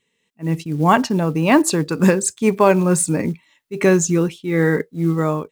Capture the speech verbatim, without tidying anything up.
And if you want to know the answer to this, keep on listening because you'll hear you wrote,